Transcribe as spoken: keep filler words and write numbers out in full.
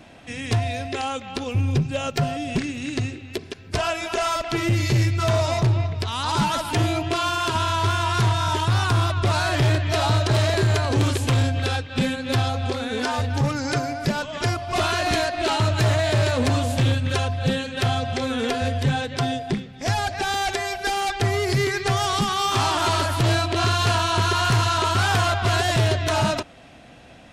ना गुंजती दर्द बीनो आसमां बहतरे हुस्नत न गुंजत बहतरे हुस्नत न गुंजत हे दर्द बीनो आसमां बहतरे